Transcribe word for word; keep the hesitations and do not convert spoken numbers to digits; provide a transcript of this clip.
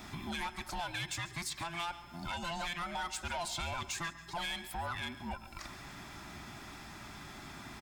We have the Columbia trip that's coming up a little later in March, but also a trip planned for in